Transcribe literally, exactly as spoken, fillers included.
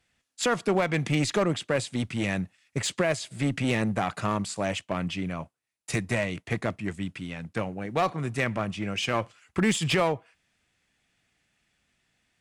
Surf the web in peace. Go to ExpressVPN, expressvpn.com slash Bongino today. Pick up your V P N. Don't wait. Welcome to the Dan Bongino Show. Producer Joe